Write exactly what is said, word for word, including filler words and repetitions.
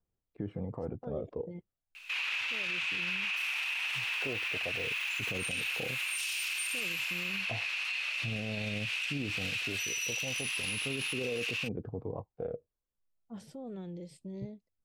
九州に帰るってなると。そうですね。そうですね。飛行機とかで行かれたんですか？そうですね。あ、へえ、いいですね、九州。僕もちょっとにかげつぐらいだけ住んでたことがあって。あ、そうなんですね。